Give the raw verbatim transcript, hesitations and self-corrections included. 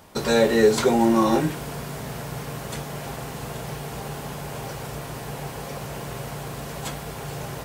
what that is going on.